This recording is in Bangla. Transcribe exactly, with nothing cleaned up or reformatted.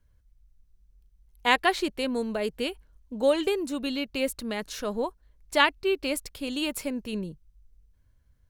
একাশিতে মুম্বইতে গোল্ডেন জুবিলি টেস্ট ম্যাচসহ চারটি টেস্ট খেলিয়েছেন তিনি।